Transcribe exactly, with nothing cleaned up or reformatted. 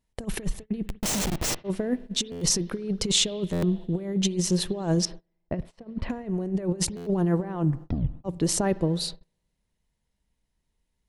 Though for thirty pieces of silver Judas agreed to show them where Jesus was, at some time when there was no one around, twelve disciples.